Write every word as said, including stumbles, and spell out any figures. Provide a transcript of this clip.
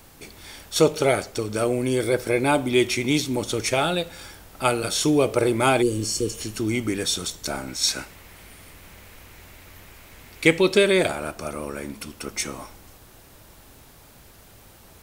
sottratto da un irrefrenabile cinismo sociale alla sua primaria e insostituibile sostanza. Che potere ha la parola in tutto ciò?